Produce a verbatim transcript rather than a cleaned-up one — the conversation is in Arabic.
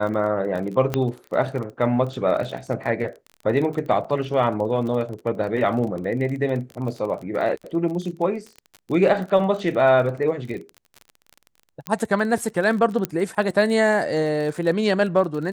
ما يعني برضو في اخر كام ماتش ما بقاش احسن حاجه، فدي ممكن تعطله شويه عن موضوع ان هو ياخد الكره الذهبيه عموما، لان دي دايما محمد صلاح يبقى طول الموسم كويس، ويجي اخر كام ماتش يبقى بتلاقيه وحش جدا. حتى كمان نفس الكلام برضو بتلاقيه في حاجه تانية، آه، في لامين يامال برضو، ان